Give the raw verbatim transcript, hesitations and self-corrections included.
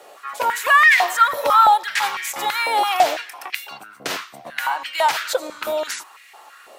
Trying so hard to understand. I've got to know.